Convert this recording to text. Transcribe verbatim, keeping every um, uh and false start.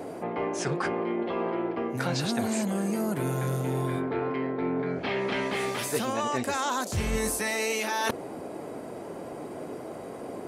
すごく感謝してます。ぜひなりたいです。